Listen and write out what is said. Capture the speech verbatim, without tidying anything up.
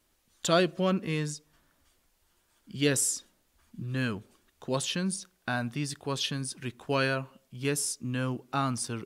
Type one is yes, no questions, and these questions require yes, no answer